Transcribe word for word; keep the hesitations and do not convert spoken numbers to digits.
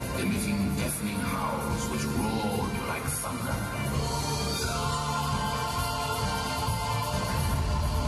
emitting deafening howls which roared like thunder.